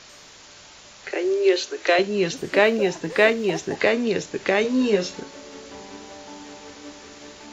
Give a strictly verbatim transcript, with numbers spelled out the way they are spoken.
Конечно, конечно, конечно, конечно, конечно, конечно.